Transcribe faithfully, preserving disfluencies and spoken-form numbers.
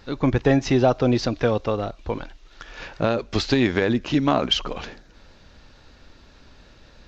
kompetencije i zato nisam hteo to da pomenem. Postoji veliki i male škole.